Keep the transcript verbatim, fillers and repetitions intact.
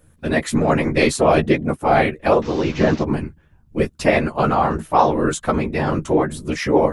The next morning they saw a dignified elderly gentleman with ten unarmed followers coming down towards the shore.